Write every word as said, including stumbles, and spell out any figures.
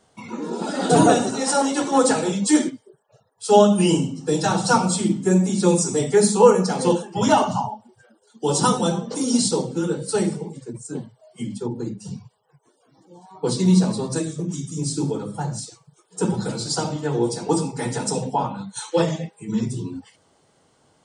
突然之间，上帝就跟我讲了一句，说你等一下上去跟弟兄姊妹、跟所有人讲说，不要跑。我唱完第一首歌的最后一个字，雨就会停。我心里想说，这一定是我的幻想，这不可能是上帝要我讲，我怎么敢讲这种话呢？万一雨没停呢？